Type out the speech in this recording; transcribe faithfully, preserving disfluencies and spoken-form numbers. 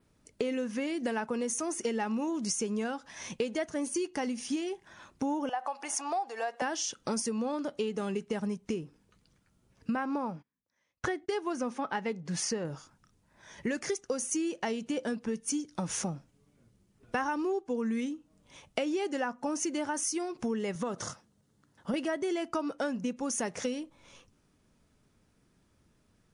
élevés dans la connaissance et l'amour du Seigneur et d'être ainsi qualifiés pour l'accomplissement de leurs tâches en ce monde et dans l'éternité. Maman, traitez vos enfants avec douceur. Le Christ aussi a été un petit enfant. Par amour pour lui, ayez de la considération pour les vôtres. Regardez-les comme un dépôt sacré